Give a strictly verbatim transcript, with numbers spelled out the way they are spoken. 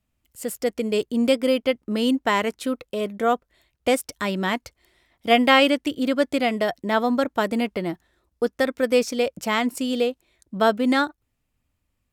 സിസ്റ്റത്തിന്റെ integrated main parachute airdrop test IMAT, രണ്ടായിരത്തിഇരുപത്തിരണ്ട് November പതിനെട്ടിന് ഉത്തർപ്രദേശിലെ ഝാൻസിയിലെ ബബിന